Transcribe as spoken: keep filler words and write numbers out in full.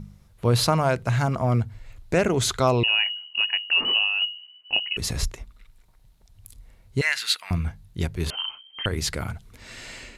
Voisi sanoa, että hän on peruskallisesti. Jeesus on ja pysyy. Praise God.